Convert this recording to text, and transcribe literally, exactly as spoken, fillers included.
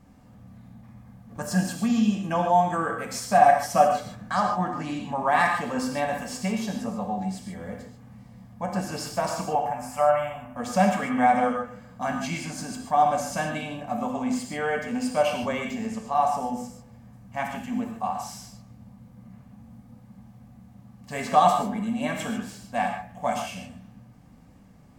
But since we no longer expect such outwardly miraculous manifestations of the Holy Spirit, what does this festival concerning, or centering rather, on Jesus' promised sending of the Holy Spirit in a special way to his apostles have to do with us? Today's gospel reading answers that question.